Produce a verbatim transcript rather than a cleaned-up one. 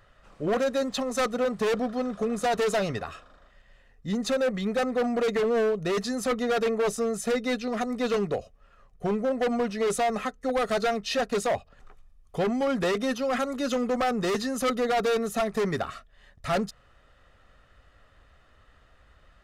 오래된 청사들은 대부분 공사 대상입니다. 인천의 민간 건물의 경우 내진 설계가 된 것은 세 개 중 한 개 정도, 공공건물 중에선 학교가 가장 취약해서 건물 네 개 중 한 개 정도만 내진 설계가 된 상태입니다. 단